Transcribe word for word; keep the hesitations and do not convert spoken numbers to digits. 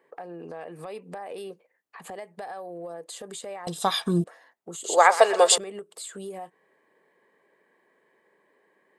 ال الvibe بقى إيه، حفلات بقى وتشربي شاي على الفحم وش وعارفة المارشميلو بتشويها.